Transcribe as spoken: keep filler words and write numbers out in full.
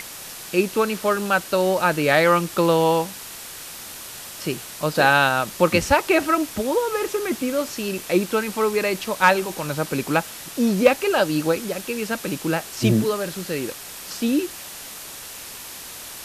A veinticuatro mató a The Iron Claw. Sí, o sea, sí. Porque Zac Efron pudo haberse metido si A veinticuatro hubiera hecho algo con esa película. Y ya que la vi, güey, ya que vi esa película, sí mm. pudo haber sucedido. Sí.